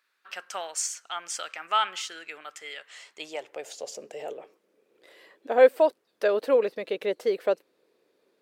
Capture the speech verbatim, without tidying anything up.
Qatars ansökan vann tjugohundratio. Det hjälper ju förstås inte heller. Det har ju fått otroligt mycket kritik för att